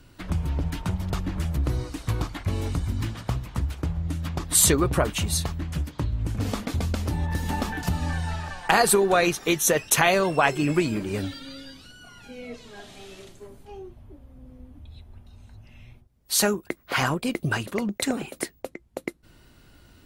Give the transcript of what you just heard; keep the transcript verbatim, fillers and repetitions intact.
Sue approaches. As always, it's a tail-wagging reunion. So, how did Mabel do it?